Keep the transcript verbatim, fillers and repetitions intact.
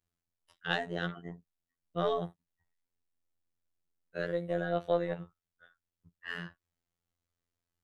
عادي يا عم. اه، الرجالة فاضية.